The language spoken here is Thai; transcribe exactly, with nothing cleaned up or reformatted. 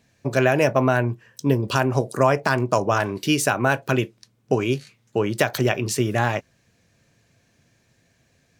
กันแล้วเนี่ยประมาณ หนึ่งพันหกร้อย ตันต่อวันที่สามารถผลิตปุ๋ยปุ๋ยจากขยะอินทรีย์ได้